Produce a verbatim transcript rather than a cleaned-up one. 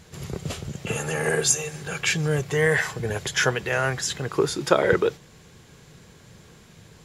And there's the induction right there. We're going to have to trim it down because it's kind of close to the tire, but